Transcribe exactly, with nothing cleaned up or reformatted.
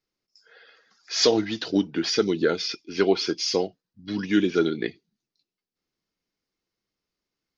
cent huit route de Samoyas, zéro sept, cent Boulieu-les-Annonay